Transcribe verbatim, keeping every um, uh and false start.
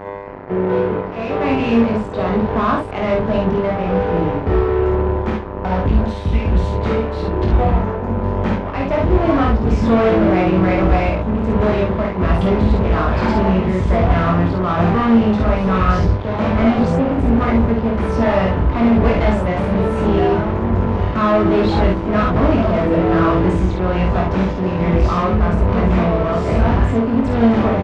Okay, my name is Jen Cross, and I'm playing Dina Van Cleef. I can see the sticks and stones. I definitely loved the story and the writing right away. I think it's a really important message to get out to teenagers right now. There's a lot of bullying going on, and I just think it's important for kids to kind of witness this and see how they should not bully kids and how this is really affecting teenagers all across the country and the world right now. So I think it's really important.